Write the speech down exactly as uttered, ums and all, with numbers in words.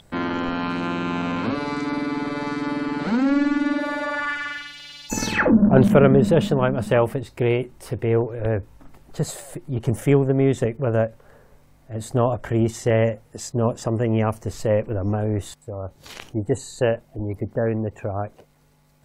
And for a musician like myself, it's great to be able to just, you can feel the music with it. It's not a preset, it's not something you have to set with a mouse. Or you just sit and you go down the track